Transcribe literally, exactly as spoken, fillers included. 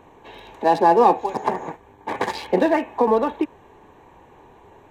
Trasladó a puerta. Entonces hay como dos tipos.